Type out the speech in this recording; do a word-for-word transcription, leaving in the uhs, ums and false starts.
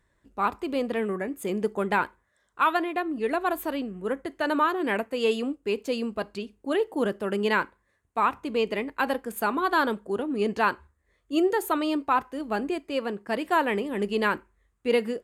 பார்த்திபேந்திரனுடன் சேர்ந்து கொண்டான். அவனிடம் இளவரசரின் முரட்டுத்தனமான நடத்தையையும் பேச்சையும் பற்றி குறை கூறத் தொடங்கினான். பார்த்திபேந்திரன் அதற்கு சமாதானம் கூற முயன்றான். இந்த சமயம் பார்த்து வந்தியத்தேவன் கரிகாலனை அணுகினான். பிறகு